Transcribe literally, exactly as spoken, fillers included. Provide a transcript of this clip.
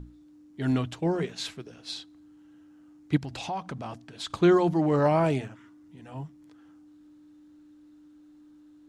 You're notorious for this. People talk about this. Clear over where I am, you know.